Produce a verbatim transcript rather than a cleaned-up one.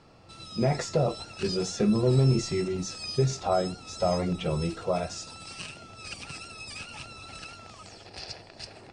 Next up is a similar miniseries, this time starring Jonny Quest.